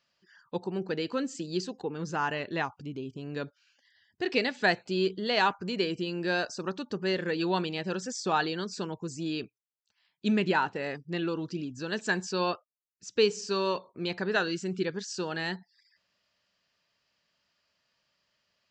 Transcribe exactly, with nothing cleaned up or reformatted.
o comunque dei consigli su come usare le app di dating. Perché in effetti le app di dating, soprattutto per gli uomini eterosessuali, non sono così immediate nel loro utilizzo, nel senso, spesso mi è capitato di sentire persone